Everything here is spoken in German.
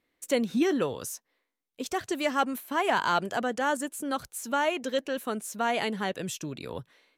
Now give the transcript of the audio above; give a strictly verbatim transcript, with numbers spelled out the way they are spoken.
Was ist denn hier los? Ich dachte, wir haben Feierabend, aber da sitzen noch zwei Drittel von zweieinhalb im Studio.